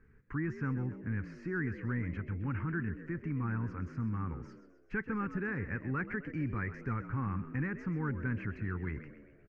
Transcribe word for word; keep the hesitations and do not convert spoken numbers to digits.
Pre-assembled and have serious range up to one hundred fifty miles on some models. Check them out today at electric e bikes dot com and add some more adventure to your week.